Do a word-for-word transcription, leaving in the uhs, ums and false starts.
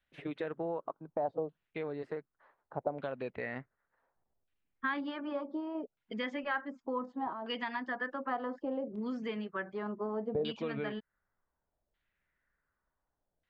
Future को अपने पैसों के वजह से खत्म कर देते हैं। हाँ, ये भी है कि जैसे कि आप स्पोर्ट्स में आगे जाना चाहते हैं तो पहले उसके लिए घूस देनी पड़ती है उनको, वो जो बीच बिल्कुल में बिल्कुल। दल